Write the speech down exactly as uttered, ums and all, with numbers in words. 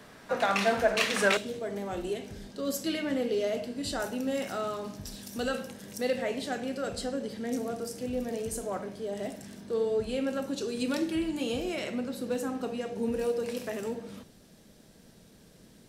काम धाम करने की ज़रूरत नहीं पड़ने वाली है, तो उसके लिए मैंने लिया है। क्योंकि शादी में मतलब मेरे भाई की शादी है तो अच्छा तो दिखना ही होगा, तो उसके लिए मैंने ये सब ऑर्डर किया है। तो ये मतलब कुछ इवेंट के लिए नहीं है, ये मतलब सुबह शाम कभी आप घूम रहे हो तो ये पहनो।